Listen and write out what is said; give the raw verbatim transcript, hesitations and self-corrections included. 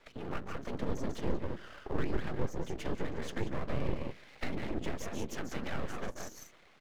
you want something to listen to, or you have listened to children scream all day, and you just need something else that's